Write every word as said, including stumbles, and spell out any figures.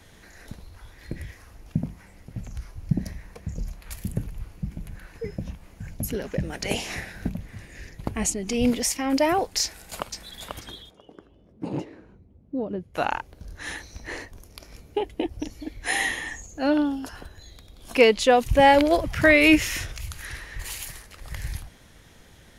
It's a little bit muddy, as Nadine just found out. What is that? Oh, good job there, waterproof.